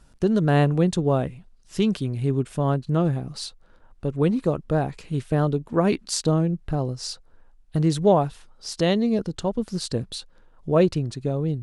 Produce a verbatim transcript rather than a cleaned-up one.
Then the man went away, thinking he would find no house. But when he got back, he found a great stone palace, and his wife standing at the top of the steps, waiting to go in.